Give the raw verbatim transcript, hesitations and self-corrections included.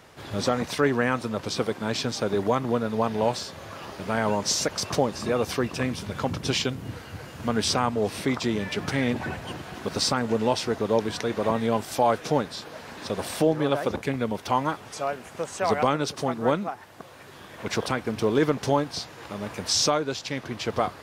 There's only three rounds in the Pacific Nations, so they're one win and one loss, and they are on six points. The other three teams in the competition, Manu Samoa, Fiji and Japan, with the same win-loss record obviously, but only on five points. So the formula for the Kingdom of Tonga is a bonus point win, which will take them to eleven points, and they can sew this championship up.